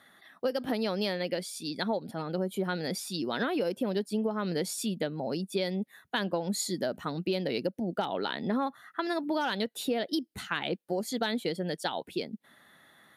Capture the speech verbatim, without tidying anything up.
我有个朋友念的那个系，然后我们常常都会去他们的系玩，然后有一天我就经过他们的系的某一间办公室的旁边的有一个布告栏，然后他们那个布告栏就贴了一排博士班学生的照片，